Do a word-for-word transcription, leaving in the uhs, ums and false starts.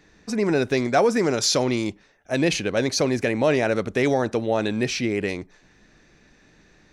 wasn't even a thing. That wasn't even a Sony initiative. I think Sony's getting money out of it, but they weren't the one initiating